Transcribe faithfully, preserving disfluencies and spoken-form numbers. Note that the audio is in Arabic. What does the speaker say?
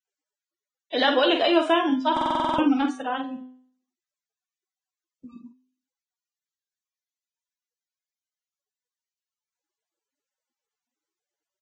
لا بقول لك ايوه فعلا صح، المنافسه العاليه.